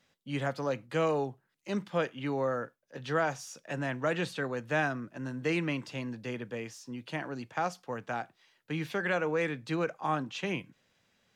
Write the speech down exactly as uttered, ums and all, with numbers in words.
you'd have to like go input your address and then register with them, and then they maintain the database, and you can't really passport that. But you figured out a way to do it on chain.